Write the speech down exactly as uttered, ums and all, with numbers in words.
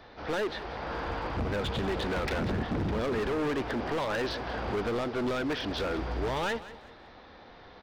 Plate? What else do you need to know about it? Well, it already complies with the London Low Emission Zone. Why?